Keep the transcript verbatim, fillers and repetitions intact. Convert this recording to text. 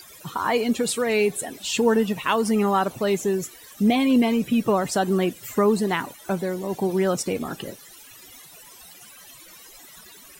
high interest rates and the shortage of housing in a lot of places, many, many people are suddenly frozen out of their local real estate market.